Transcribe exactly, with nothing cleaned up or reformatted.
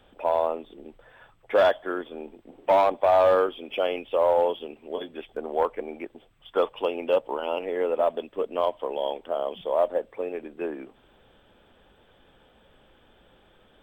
ponds and tractors and bonfires and chainsaws, and we've just been working and getting stuff cleaned up around here that I've been putting off for a long time, so I've had plenty to do.